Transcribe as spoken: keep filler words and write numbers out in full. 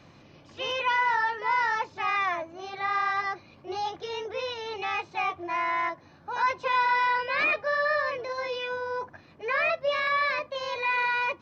szirak, nékünk bűnösöknek, hogyha meggondoljuk napját élet.